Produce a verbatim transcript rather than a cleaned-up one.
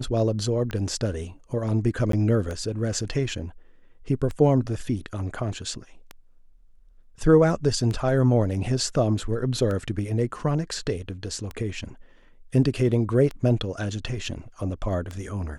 while absorbed in study or on becoming nervous at recitation, he performed the feat unconsciously. Throughout this entire morning his thumbs were observed to be in a chronic state of dislocation, indicating great mental agitation on the part of the owner.